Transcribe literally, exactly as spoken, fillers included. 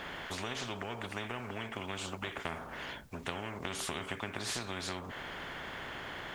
Os lanches do Bob's lembram muito os lanches do Beckham. Então eu, sou, eu fico entre esses dois. Eu